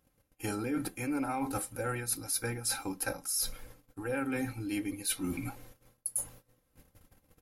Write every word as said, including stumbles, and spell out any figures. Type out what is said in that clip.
He lived in and out of various Las Vegas hotels, rarely leaving his room.